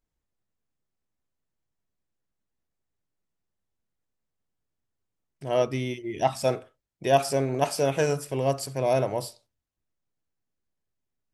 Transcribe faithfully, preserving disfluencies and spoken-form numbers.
اه دي احسن، دي احسن من احسن الحتت في الغطس في العالم اصلا.